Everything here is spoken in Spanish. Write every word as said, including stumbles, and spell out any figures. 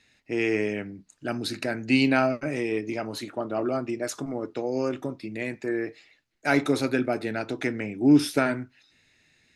eh, la música andina, eh, digamos, y cuando hablo de andina es como de todo el continente, hay cosas del vallenato que me gustan,